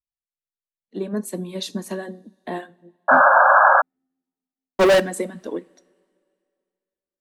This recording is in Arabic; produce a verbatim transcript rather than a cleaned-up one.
ليه ما نسميهاش مثلا آم، علامة زي ما انت قلت؟